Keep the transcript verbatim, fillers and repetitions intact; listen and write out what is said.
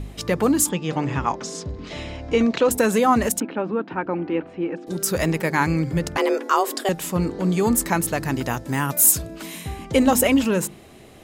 der Bundesregierung heraus. In Klosterseeon ist die Klausurtagung der C S U zu Ende gegangen mit einem Auftritt von Unionskanzlerkandidat Merz. In Los Angeles